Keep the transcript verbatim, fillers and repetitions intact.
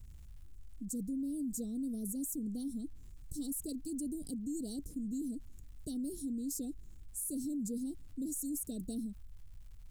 ਜਦੋਂ ਮੈਂ ਅਣਜਾਣ ਆਵਾਜ਼ਾਂ ਸੁਣਦਾ ਹਾਂ, ਖਾਸ ਕਰਕੇ ਜਦੋਂ ਅੱਧੀ ਰਾਤ ਹੁੰਦੀ ਹੈ, ਤਾਂ ਮੈਂ ਹਮੇਸ਼ਾ ਸਹਿਮ ਜਿਹਾ ਮਹਿਸੂਸ ਕਰਦਾ ਹਾਂ।